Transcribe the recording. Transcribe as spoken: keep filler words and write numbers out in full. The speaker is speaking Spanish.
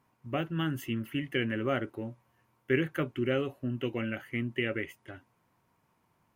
Batman se infiltra en el barco, pero es capturado junto con la agente Avesta.